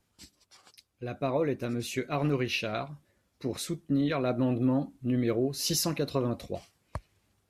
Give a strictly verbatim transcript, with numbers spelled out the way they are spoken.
La parole est à Monsieur Arnaud Richard, pour soutenir l'amendement numéro six cent quatre-vingt-trois.